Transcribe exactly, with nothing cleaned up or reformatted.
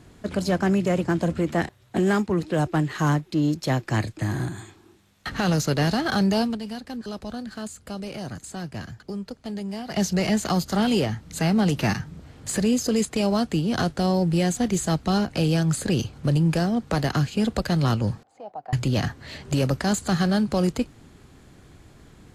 Kerja kami dari kantor berita enam puluh delapan H di Jakarta. Halo saudara, Anda mendengarkan laporan khas K B R Saga. Untuk pendengar S B S Australia, saya Malika. Sri Sulistiawati atau biasa disapa Eyang Sri meninggal pada akhir pekan lalu. Siapakah dia? Dia bekas tahanan politik